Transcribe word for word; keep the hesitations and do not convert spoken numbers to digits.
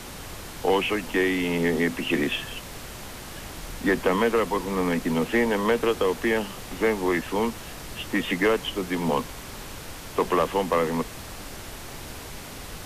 όσο και οι επιχειρήσεις. Γιατί τα μέτρα που έχουν ανακοινωθεί είναι μέτρα τα οποία δεν βοηθούν στη συγκράτηση των τιμών. Το πλαφόν παραδείγματος